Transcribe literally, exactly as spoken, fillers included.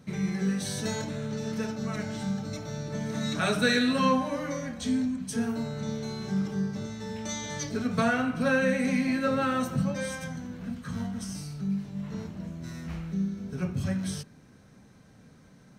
Listen to that march as they lower you down. Did the band play the last post and chorus? Did the pipes